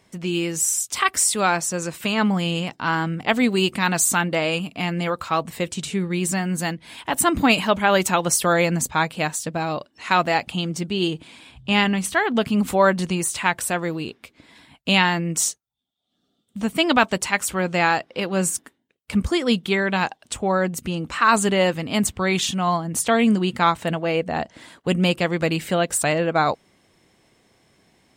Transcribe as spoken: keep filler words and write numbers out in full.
these texts to us as a family um, every week on a Sunday, and they were called the fifty-two Reasons. And at some point, he'll probably tell the story in this podcast about how that came to be. And I started looking forward to these texts every week. And the thing about the texts were that it was completely geared towards being positive and inspirational and starting the week off in a way that would make everybody feel excited about